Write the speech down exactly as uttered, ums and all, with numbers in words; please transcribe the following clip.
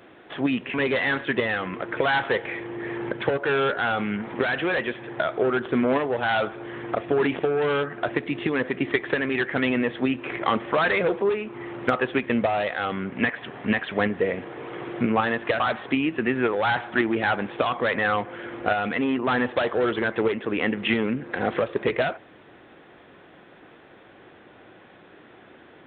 week, Omega Amsterdam, a classic, a Torker um, graduate. I just uh, ordered some more. We'll have a forty-four, a fifty-two, and a fifty-six centimeter coming in this week on Friday, hopefully. If not this week, then by um, next next Wednesday. And Linus got five speeds, so these are the last three we have in stock right now. Um, any Linus bike orders are going to have to wait until the end of June uh, for us to pick up.